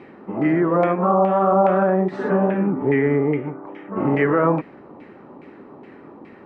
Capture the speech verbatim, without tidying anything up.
Here am I, send me, here am I.